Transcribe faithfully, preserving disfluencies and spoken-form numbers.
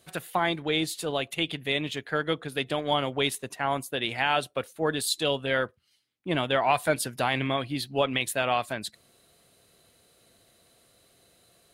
to find ways to like take advantage of Kurgo because they don't want to waste the talents that he has. But Ford is still their, you know, their offensive dynamo. He's what makes that offense.